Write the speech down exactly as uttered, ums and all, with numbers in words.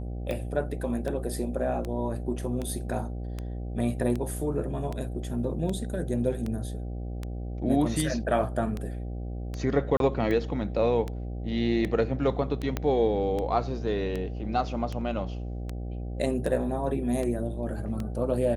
Es prácticamente lo que siempre hago. Escucho música. Me distraigo full, hermano, escuchando música, yendo al gimnasio. Me Uh, sí, concentra bastante. sí recuerdo que me habías comentado. Y, por ejemplo, ¿cuánto tiempo haces de gimnasio más o menos? Entre una hora y media, dos horas, hermano, todos los días.